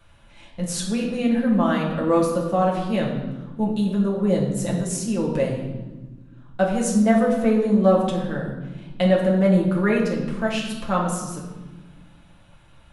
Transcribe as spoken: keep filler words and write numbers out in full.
And sweetly in her mind arose the thought of him whom even the winds and the sea obey, of his never-failing love to her, and of the many great and precious promises of